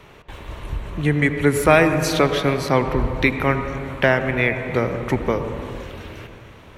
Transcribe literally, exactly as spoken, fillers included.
Give me precise instructions how to decontaminate the trooper.